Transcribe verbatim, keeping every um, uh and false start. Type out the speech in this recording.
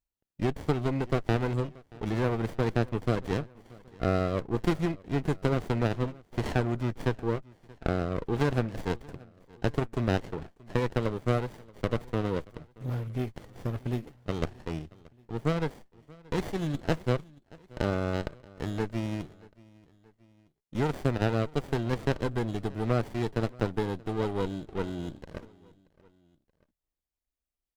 يدخل ضمن نطاق عملهم والإجابة بالنسبة لي كانت مفاجئة. آه وكيف يمكن التواصل معهم في حال وجود شكوى آه وغيرها من الأسئلة. أترككم مع الحوار. حياك الله أبو فارس، شرفتنا ونورتنا. الله يهديك، شرف لي. الله يحييك. أبو فارس، إيش الأثر آه الذي يرسم على طفل نشأ ابن لدبلوماسي يتنقل بين الدول وال, وال